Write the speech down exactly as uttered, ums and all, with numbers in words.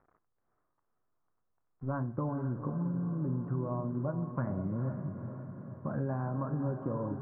Đoàn tôi thì cũng bình thường, vẫn khỏe, gọi là mọi người kiểu